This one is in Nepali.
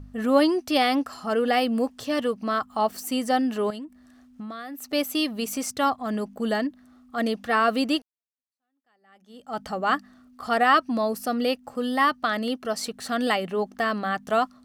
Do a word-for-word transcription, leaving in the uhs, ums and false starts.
रोइङ ट्याङ्कहरूलाई मुख्य रूपमा अफ सिजन रोइङ, मांसपेसी विशिष्ट अनुकूलन अनि प्राविधिक प्रशिक्षणका लागि अथवा खराब मौसमले खुल्ला पानी प्रशिक्षणलाई रोक्दा मात्र